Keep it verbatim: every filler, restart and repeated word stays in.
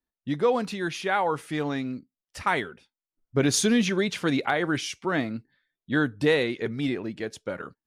You go into your shower feeling tired, but as soon as you reach for the Irish Spring, your day immediately gets better.